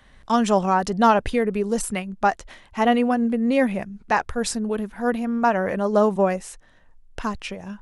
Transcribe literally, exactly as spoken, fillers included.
Enjolras did not appear to be listening, but had anyone been near him, that person would have heard him mutter in a low voice, "Patria."